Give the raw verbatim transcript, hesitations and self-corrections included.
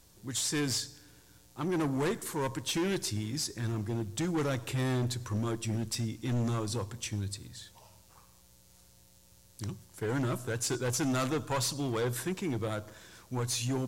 which says, I'm going to wait for opportunities and I'm going to do what I can to promote unity in those opportunities. You know, fair enough. That's, a, that's another possible way of thinking about what's your